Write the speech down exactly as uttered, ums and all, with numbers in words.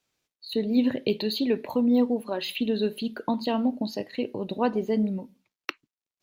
Ce livre est aussi le premier ouvrage philosophique entièrement consacré aux droits des animaux.